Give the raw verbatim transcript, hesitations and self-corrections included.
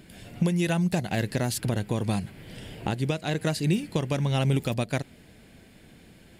menyiramkan air keras kepada korban. Akibat air keras ini, korban mengalami luka bakar